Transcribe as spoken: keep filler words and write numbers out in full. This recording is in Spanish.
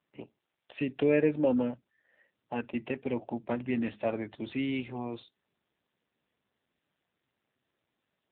Si tú eres mamá, a ti te preocupa el bienestar de tus hijos,